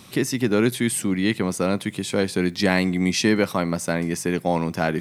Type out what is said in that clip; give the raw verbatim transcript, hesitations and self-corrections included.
کسی که داره توی سوریه که مثلا توی کشورش داره جنگ میشه بخوایم مثلا یه سری قانون تعریف